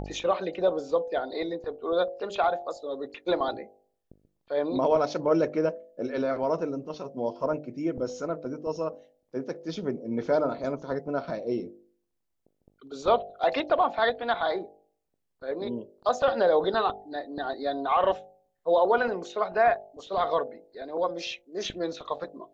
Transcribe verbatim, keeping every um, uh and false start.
تشرح لي كده بالظبط يعني ايه اللي انت بتقوله ده؟ انت مش عارف اصلا هو بيتكلم عن ايه، ما فاهمني؟ هو أنا عشان بقول لك كده ال- العبارات اللي انتشرت مؤخرا كتير، بس انا ابتديت اصلا ابتديت اكتشف ان إن فعلا احيانا في حاجات منها حقيقيه. بالظبط، اكيد طبعا في حاجات منها حقيقيه، فاهمني؟ مم. اصلا احنا لو جينا نع- ن- نع- يعني نعرف، هو اولا المصطلح ده مصطلح غربي، يعني هو مش مش من ثقافتنا.